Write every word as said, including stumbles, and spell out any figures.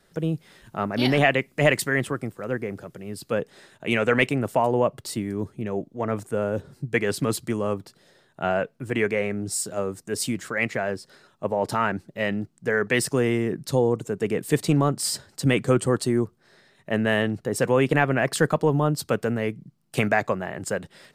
company. Um, I mean, yeah. they had they had experience working for other game companies, but uh, you know, they're making the follow up to, you know, one of the biggest, most beloved uh, video games of this huge franchise of all time, and they're basically told that they get fifteen months to make KOTOR two, and then they said, well, you can have an extra couple of months, but then they came back on that and said,